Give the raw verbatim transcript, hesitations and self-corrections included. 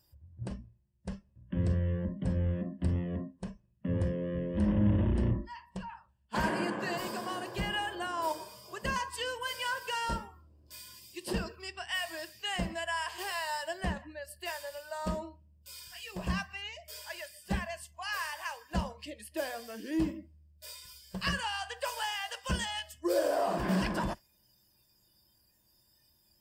Standing alone. Are you happy? Are you satisfied? How long can you stand the heat? Out of the door where the bullets rip.